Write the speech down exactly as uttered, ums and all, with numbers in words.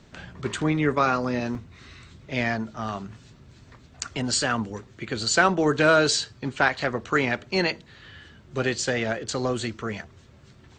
between your violin and um, in the soundboard, because the soundboard does in fact have a preamp in it, but it's a uh, it's a low Z preamp.